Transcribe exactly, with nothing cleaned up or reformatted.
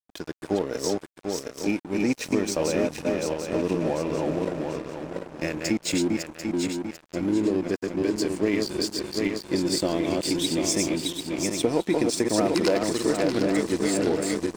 to the chorus. With each verse, I'll add a little more, a little more, and teach you, teach you a new little bit, bits of phrases in the song you keep singing. And so I hope you can stick around for that, because we're having a read the story.